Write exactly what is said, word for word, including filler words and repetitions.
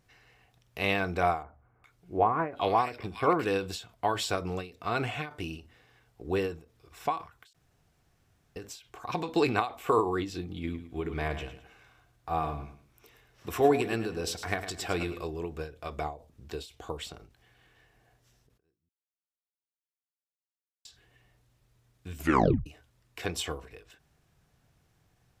and uh, why a lot of conservatives are suddenly unhappy with Fox. It's probably not for a reason you would imagine. Um, before we get into this, I have to tell you a little bit about this person. Very conservative.